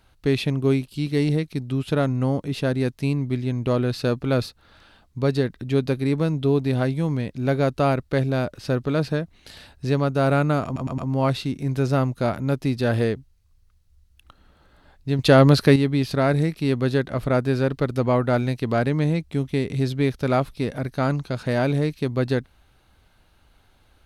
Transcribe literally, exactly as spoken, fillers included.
पेशन गोई की गई है कि दूसरा नौ इशारिया तीन बिलियन डॉलर सरप्लस बजट, जो तकरीबन दो दिहाइयों में लगातार पहला सरप्लस है, ज़िम्मेदाराना मुआशी इंतज़ाम का नतीजा है। जिम चार्मर्स का ये भी इसरार है कि यह बजट अफराद ज़र पर दबाव डालने के बारे में है, क्योंकि हिज़्ब इख्तिलाफ के अरकान का ख्याल है कि बजट